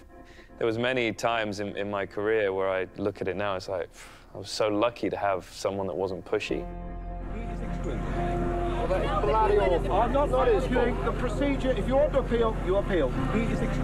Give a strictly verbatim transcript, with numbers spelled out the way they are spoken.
There was many times in, in my career where I look at it now, it's like, I was so lucky to have someone that wasn't pushy. Well, that is bloody awful. I'm not, not issuing the procedure. If you want to appeal, you appeal. He is